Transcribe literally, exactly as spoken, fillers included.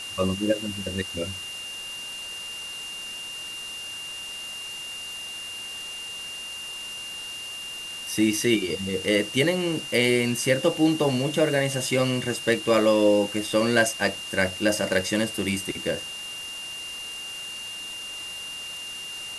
Cuando miras hacia arriba. Sí, sí, eh, eh, tienen eh, en cierto punto mucha organización respecto a lo que son las, atrac- las atracciones turísticas.